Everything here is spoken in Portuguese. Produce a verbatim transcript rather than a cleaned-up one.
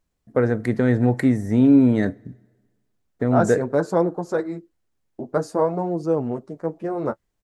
Por exemplo, que tem uma smokezinha, tem um. Assim, o de- pessoal não consegue. O pessoal não usa muito em campeonato.